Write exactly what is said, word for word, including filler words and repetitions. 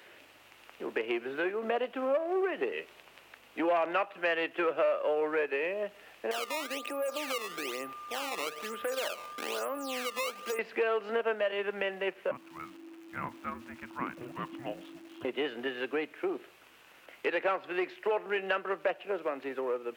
You behave as though you're married to her already. You are not married to her already, and I don't think you ever will be. Why on earth do you say that? Well, the birthplace girls never marry the men they fuck. Well, you know, don't think it right. It works nonsense. It isn't. It is a great truth. It accounts for the extraordinary number of bachelors one sees all over the